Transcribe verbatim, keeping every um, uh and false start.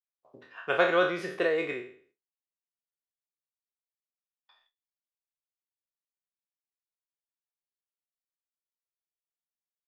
أنا فاكر الواد يوسف طلع يجري.